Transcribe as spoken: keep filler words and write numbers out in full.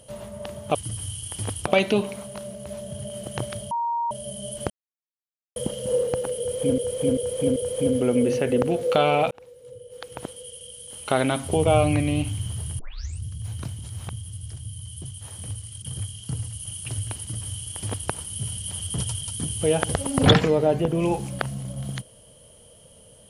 Apa itu? Ini belum bisa dibuka karena kurang ini. Oh ya, kita keluar aja dulu.